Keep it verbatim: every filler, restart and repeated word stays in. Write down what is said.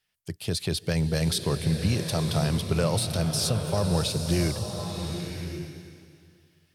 The Kiss Kiss Bang Bang score can be at sometimes, but at also times so far more subdued.